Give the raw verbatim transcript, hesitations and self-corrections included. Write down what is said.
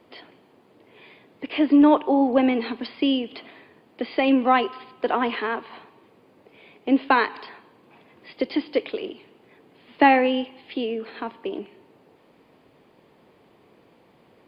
Because not all women have received the same rights that I have. In fact, statistically, very few have been.